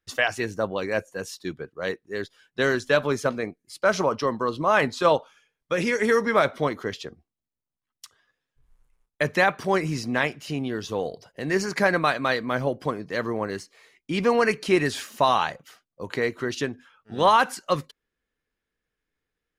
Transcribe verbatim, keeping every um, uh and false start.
as fast as he has a double leg. That's that's stupid, right? There's there's definitely something special about Jordan Burroughs' mind. So, but here here would be my point, Christian. At that point, he's nineteen years old, and this is kind of my my my whole point with everyone is even when a kid is five, okay, Christian, mm-hmm. lots of